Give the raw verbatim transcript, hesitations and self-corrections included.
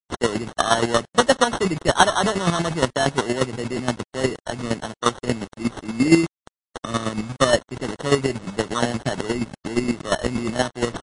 So I well, but that's not the I don't, I don't know how much of a factor it was that they didn't have to play again on the first game of D C U. Um, but because of COVID, the Lions had to leave, leave uh, Indianapolis.